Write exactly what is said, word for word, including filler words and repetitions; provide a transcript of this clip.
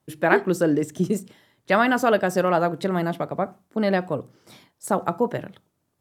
șperaclu să-l deschizi, cea mai nasoală caserolă ta cu cel mai nașpa capac, pune-le acolo. Sau acoperă-l.